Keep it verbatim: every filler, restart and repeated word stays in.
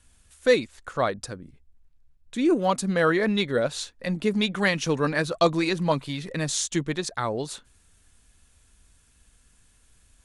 "Faith," cried Tubby, "do you want to marry a negress and give me grandchildren as ugly as monkeys and as stupid as owls?"